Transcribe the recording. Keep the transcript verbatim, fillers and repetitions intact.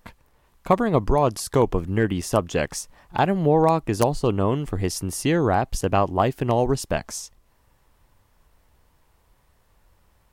Covering a broad scope of nerdy subjects, Adam Warrock is also known for his sincere raps about life in all respects.